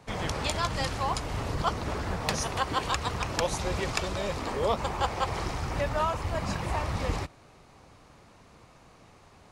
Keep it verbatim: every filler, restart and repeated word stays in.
Jedna tempo. Poszły dziewczyny. Nie było,